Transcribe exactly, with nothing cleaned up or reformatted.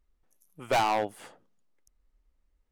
valve